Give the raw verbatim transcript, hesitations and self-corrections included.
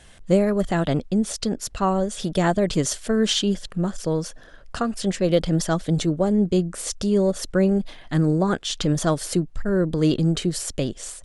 There, without an instant's pause, he gathered his fur-sheathed muscles, concentrated himself into one big steel spring, and launched himself superbly into space.